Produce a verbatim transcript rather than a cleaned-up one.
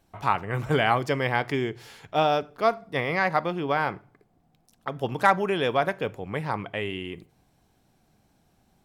ผ่านกันมาแล้วใช่ไหมฮะคือเอ่อก็อย่างง่ายๆครับก็คือว่าผมกล้าพูดได้เลยว่าถ้าเกิดผมไม่ทำไอ้